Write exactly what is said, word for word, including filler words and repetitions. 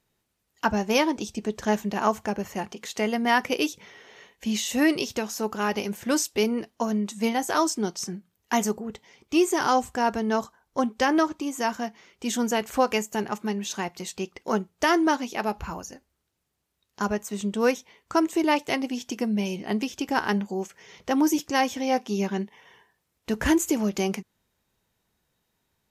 Aber während ich die betreffende Aufgabe fertigstelle, merke ich, wie schön ich doch so gerade im Fluss bin und will das ausnutzen. Also gut, diese Aufgabe noch und dann noch die Sache, die schon seit vorgestern auf meinem Schreibtisch liegt. Und dann mache ich aber Pause. Aber zwischendurch kommt vielleicht eine wichtige Mail, ein wichtiger Anruf. Da muss ich gleich reagieren. Du kannst dir wohl denken,